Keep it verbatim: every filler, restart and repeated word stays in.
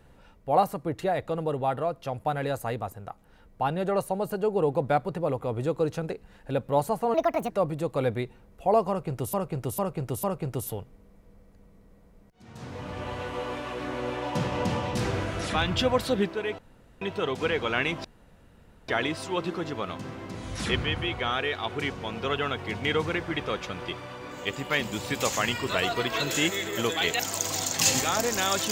पलासपिठिया एक नंबर वार्डर चंपानालिया साही बासिंदा पानीय जल समस्या जो रोग व्यापुवा लोक अभियोग कर प्रशासन निकट अभियोग कले भी फल घर किंतु सर किंतु सर किंतु सर किंतु शून। पांच वर्ष भितर रोगरे गलाणी चालीस रु अधिक जीवन एबे भी गाँव में आहुरी पंद्रह जन किडनी रोगरे पीड़ित अच्छा एथिपाई दूषित पानी को दायी करिसेंती लोके गाँव में ना